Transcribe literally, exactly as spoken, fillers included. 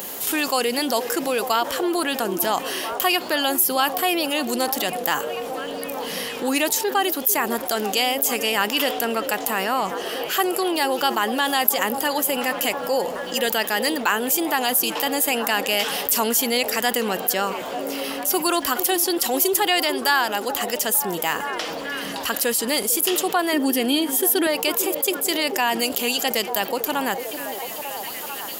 풀거리는 너크볼과 팜볼을 던져 타격 밸런스와 타이밍을 무너뜨렸다. 오히려 출발이 좋지 않았던 게 제게 약이 됐던 것 같아요. 한국 야구가 만만하지 않다고 생각했고 이러다가는 망신당할 수 있다는 생각에 정신을 가다듬었죠. 속으로 박철순 정신 차려야 된다라고 다그쳤습니다. 박철순은 시즌 초반을 보자니 스스로에게 채찍질을 가하는 계기가 됐다고 털어놨다.